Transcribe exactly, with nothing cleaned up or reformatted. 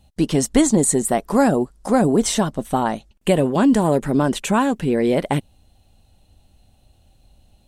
Because businesses that grow, grow with Shopify. Get a one dollar per month trial period at